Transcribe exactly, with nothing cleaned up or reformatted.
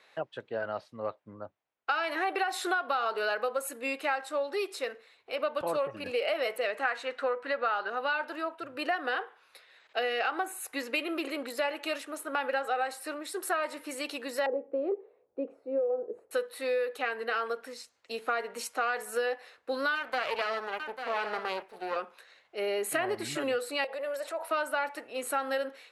yapacak yani aslında baktığında. Aynen. Hani biraz şuna bağlıyorlar. Babası büyükelçi olduğu için e baba Torpilli. torpilli. Evet evet her şeyi torpile bağlıyor. Ha vardır yoktur bilemem. Ee, ama benim bildiğim güzellik yarışmasını ben biraz araştırmıştım. Sadece fiziki güzellik değil. Diksiyon, statü, kendini anlatış, ifade ediş tarzı bunlar da ele alınarak bir puanlama yapılıyor. Ee, sen ne düşünüyorsun? Ya günümüzde çok fazla artık insanların